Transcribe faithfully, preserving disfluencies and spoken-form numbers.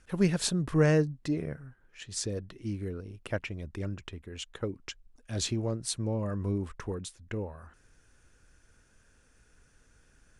"Shall we have some bread, dear?" she said eagerly, catching at the undertaker's coat, as he once more moved towards the door.